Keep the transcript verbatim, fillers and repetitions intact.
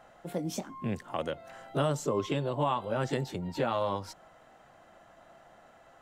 分享。嗯，好的。那首先的话，我要先请教